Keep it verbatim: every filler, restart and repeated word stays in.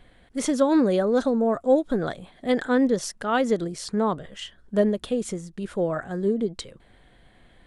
This is only a little more openly and undisguisedly snobbish than the cases before alluded to.